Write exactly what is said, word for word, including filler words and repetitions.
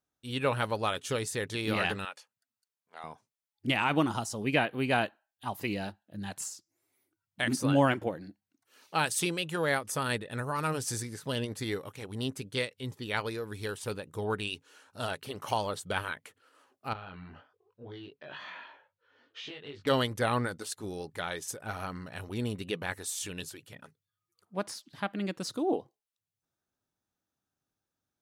You don't have a lot of choice there, do you, yeah. Argonaut? No. Yeah, I want to hustle. We got we got Althea, and that's Excellent. more important. Uh, so you make your way outside, and Hieronymus is explaining to you, okay, we need to get into the alley over here so that Gordy uh, can call us back. Um, we uh, shit is going down at the school, guys, um, and we need to get back as soon as we can. What's happening at the school?